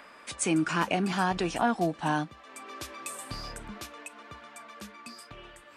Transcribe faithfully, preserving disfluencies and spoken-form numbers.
zehn Kilometer pro Stunde durch Europa.